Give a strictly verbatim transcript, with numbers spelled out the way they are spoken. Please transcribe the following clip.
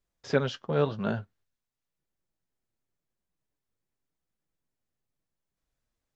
cenas com eles, né?